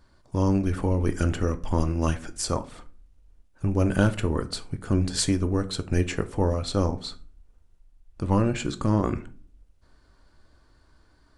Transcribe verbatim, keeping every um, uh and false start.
long before we enter upon life itself, and when afterwards we come to see the works of nature for ourselves, the varnish is gone.